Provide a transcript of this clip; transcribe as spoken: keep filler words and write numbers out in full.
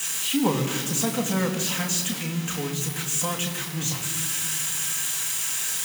Here, the psychotherapist has to aim towards the cathartic result.